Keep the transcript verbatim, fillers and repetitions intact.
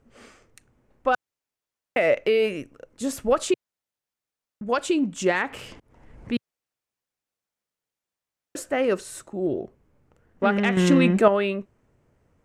But yeah, it, just watching watching Jack be first day of school, like mm. actually going